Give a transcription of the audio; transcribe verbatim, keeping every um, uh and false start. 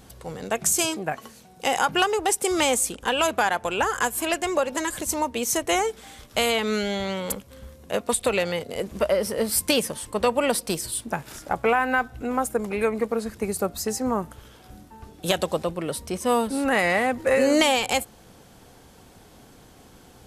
πούμε, εντάξει. εντάξει. Ε, απλά μην πες στη μέση. Αλόι πάρα πολλά. Αν θέλετε μπορείτε να χρησιμοποιήσετε, ε, ε, πώς το λέμε, ε, ε, στήθος, κοτόπουλο στήθος. Εντάξει. Απλά να είμαστε λίγο πιο προσεκτικοί στο ψήσιμο. Για το κοτόπουλο στήθος. Ναι. Ε... ναι ε...